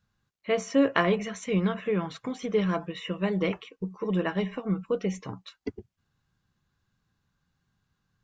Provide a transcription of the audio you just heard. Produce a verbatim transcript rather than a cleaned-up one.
Hesse a exercé une influence considérable sur Waldeck au cours de la Réforme protestante.